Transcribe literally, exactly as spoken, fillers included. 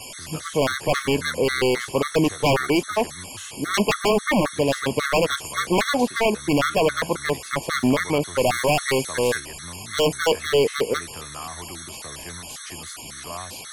salir eh, por esta mis favoritas. Y entonces, de las temporadas, me gustó el final, la verdad, porque no me esperaba este, este, eh,